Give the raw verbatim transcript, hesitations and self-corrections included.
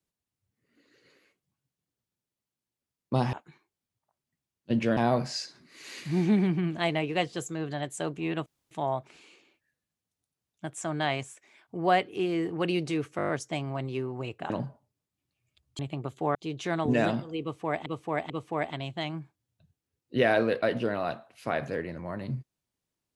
My a journey house. I know you guys just moved and it's so beautiful. That's so nice. What is what do you do first thing when you wake up? No. Anything before? Do you journal No. literally before before before anything? Yeah, I li I journal at five thirty in the morning.